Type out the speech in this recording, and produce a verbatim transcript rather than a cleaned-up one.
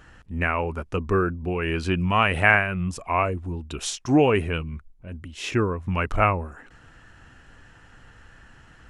Now that the bird boy is in my hands, I will destroy him and be sure of my power.